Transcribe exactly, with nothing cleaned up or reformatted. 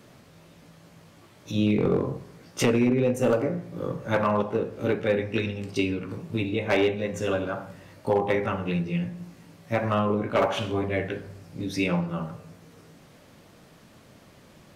ഈ ചെറിയ ചെറിയ ലെൻസുകളൊക്കെ എറണാകുളത്ത് റിപ്പയറിങ് ക്ലീനിങ് ചെയ്ത് കൊടുക്കും. വലിയ ഹൈ എൻഡ് ലെൻസുകളെല്ലാം കോട്ടയത്താണ് ക്ലീൻ ചെയ്യുന്നത്. എറണാകുളം ഒരു കളക്ഷൻ പോയിന്റ് ആയിട്ട് യൂസ് ചെയ്യാവുന്നതാണ്.